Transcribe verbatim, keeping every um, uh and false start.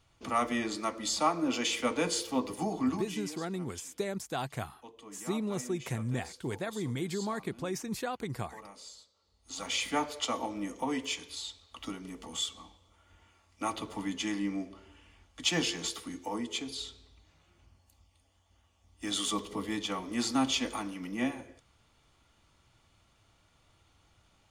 Prawie jest napisane, że świadectwo dwóch ludzi Business running with stamps dot com. Seamlessly connect with every major marketplace and shopping cart. Zaświadcza o mnie Ojciec, który mnie posłał. Na to powiedzieli mu: gdzież jest twój Ojciec? Jezus odpowiedział: nie znacie ani mnie,